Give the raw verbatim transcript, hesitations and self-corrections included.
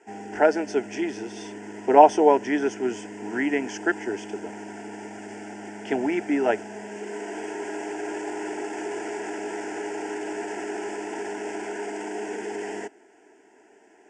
presence of Jesus, but also while Jesus was reading scriptures to them? Can we be like,